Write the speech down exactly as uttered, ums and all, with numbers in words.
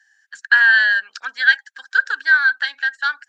S- euh, en direct pour toutes ou bien t'as une plateforme